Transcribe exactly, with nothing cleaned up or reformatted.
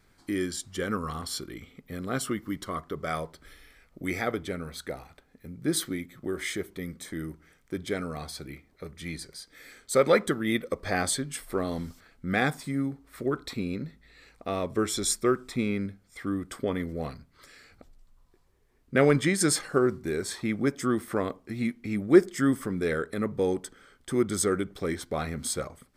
is generosity. And last week we talked about we have a generous God. And this week we're shifting to the generosity of Jesus. So I'd like to read a passage from Matthew fourteen, uh, verses thirteen through twenty-one. Now when Jesus heard this, he withdrew from he, he withdrew from there in a boat to a deserted place by himself.